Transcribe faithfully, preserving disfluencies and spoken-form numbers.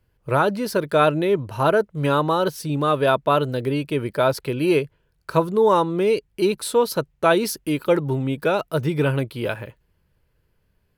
राज्य सरकार ने भारत म्यांमार सीमा व्यापार नगरी के विकास के लिए खवनुआम में एक सौ सत्ताईस एकड़ भूमि का अधिग्रहण किया है।